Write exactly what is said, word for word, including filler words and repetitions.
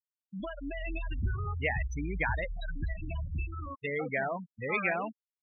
What a man gotta do. Yeah, see, you got it. There you go. There you go.